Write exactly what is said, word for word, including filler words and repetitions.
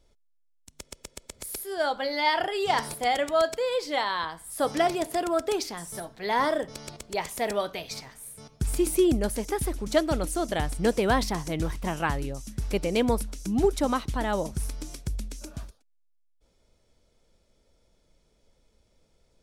Soplar y hacer botellas. Soplar y hacer botellas. Soplar y hacer botellas. Sí, sí, nos estás escuchando nosotras. No te vayas de nuestra radio, que tenemos mucho más para vos.